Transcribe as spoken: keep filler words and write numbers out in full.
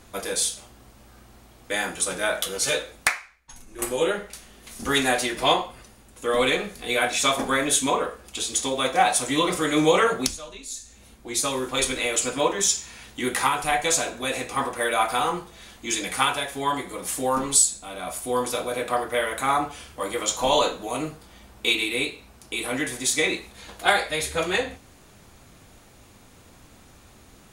like this. Bam, just like that. And that's it. New motor. Bring that to your pump. Throw it in, and you got yourself a brand new motor just installed like that. So if you're looking for a new motor, we sell these. We sell replacement A O Smith motors. You can contact us at wet head pump repair dot com using the contact form. You can go to the forums at uh, forums dot wet head pump repair dot com or give us a call at one eight eight eight, eight hundred, fifty-six eighty. All right, thanks for coming in.